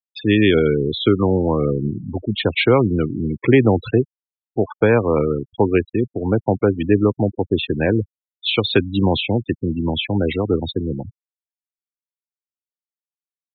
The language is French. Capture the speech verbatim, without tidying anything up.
c'est, euh, selon euh, beaucoup de chercheurs, une, une clé d'entrée pour faire euh, progresser, pour mettre en place du développement professionnel sur cette dimension qui est une dimension majeure de l'enseignement.